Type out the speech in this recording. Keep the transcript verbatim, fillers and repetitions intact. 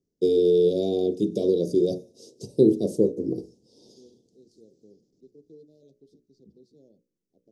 eh, ha quitado la ciudad de alguna forma.